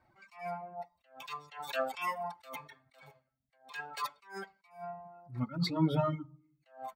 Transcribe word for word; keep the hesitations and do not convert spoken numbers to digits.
Maar ganz langsam